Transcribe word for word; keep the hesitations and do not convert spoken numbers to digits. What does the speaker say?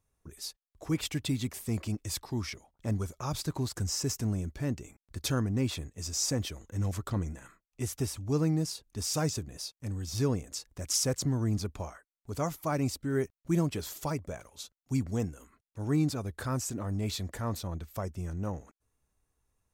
Quick strategic thinking is crucial, and with obstacles consistently impending, determination is essential in overcoming them. It's this willingness, decisiveness, and resilience that sets Marines apart. With our fighting spirit, we don't just fight battles, we win them. Marines are the constant our nation counts on to fight the unknown.